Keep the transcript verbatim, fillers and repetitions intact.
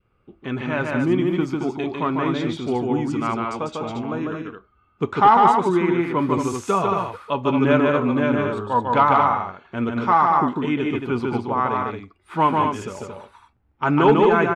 and has many physical incarnations for a reason I will touch on later. The ka was created from the stuff of the netter of netters, or God, and the ka created the physical body from itself. I know the